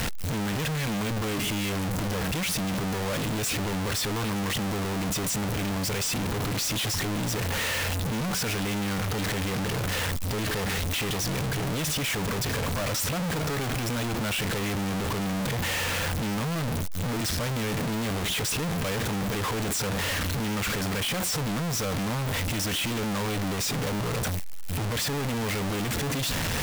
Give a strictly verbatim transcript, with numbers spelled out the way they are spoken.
наверное, мы бы и в Будапеште не побывали, если бы в Барселону можно было улететь напрямую из России по туристической визе. Но, к сожалению, только Венгрию, только через Венгрию. Есть еще вроде как пара стран, которые признают наши ковидные документы, но Испания не в их числе, поэтому приходится немножко извращаться, но заодно изучили новый для себя город. В Барселоне мы уже были в две тысячи